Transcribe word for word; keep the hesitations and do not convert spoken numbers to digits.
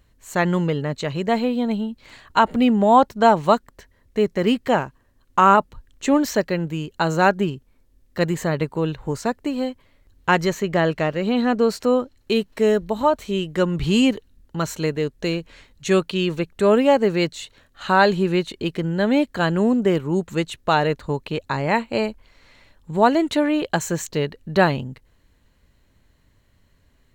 ਸਾਨੂੰ ਮਿਲਣਾ ਚਾਹੀਦਾ ਹੈ ਜਾਂ ਨਹੀਂ, ਆਪਣੀ ਮੌਤ ਦਾ ਵਕਤ ਅਤੇ ਤਰੀਕਾ ਆਪ ਚੁਣ ਸਕਣ ਦੀ ਆਜ਼ਾਦੀ ਕਦੀ ਸਾਡੇ ਕੋਲ ਹੋ ਸਕਦੀ ਹੈ? ਅੱਜ ਅਸੀਂ ਗੱਲ ਕਰ ਰਹੇ ਹਾਂ ਦੋਸਤੋ ਇੱਕ ਬਹੁਤ ਹੀ ਗੰਭੀਰ ਮਸਲੇ ਦੇ ਉੱਤੇ, ਜੋ ਕਿ ਵਿਕਟੋਰੀਆ ਦੇ ਵਿੱਚ ਹਾਲ ਹੀ ਵਿੱਚ ਇੱਕ ਨਵੇਂ ਕਾਨੂੰਨ ਦੇ ਰੂਪ ਵਿੱਚ ਪਾਰਿਤ ਹੋ ਕੇ ਆਇਆ ਹੈ, ਵੋਲੰਟਰੀ ਅਸਿਸਟਿਡ ਡਾਇੰਗ।